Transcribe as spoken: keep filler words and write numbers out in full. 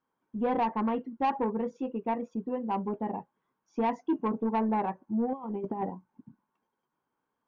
Gerrak amaituta pobreziak ekarri zituen kanpotarrak, zehazki portugaldarrak, muga honetara.